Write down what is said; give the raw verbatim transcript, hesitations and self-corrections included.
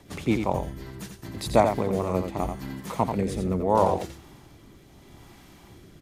people. It's definitely one of the top companies in the world.